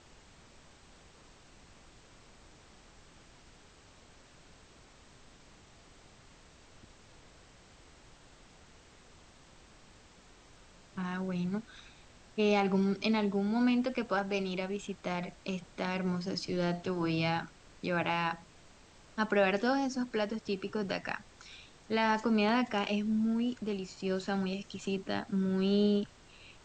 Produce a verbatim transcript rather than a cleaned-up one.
Ah, bueno. Eh, algún, en algún momento que puedas venir a visitar esta hermosa ciudad, te voy a llevar a, a probar todos esos platos típicos de acá. La comida de acá es muy deliciosa, muy exquisita, muy